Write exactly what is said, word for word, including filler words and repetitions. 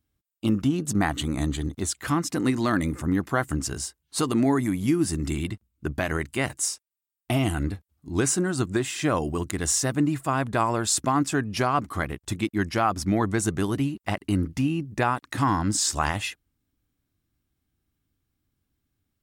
Indeed's matching engine is constantly learning from your preferences, so the more you use Indeed, the better it gets. And listeners of this show will get a seventy-five dollars sponsored job credit to get your jobs more visibility at Indeed.com slash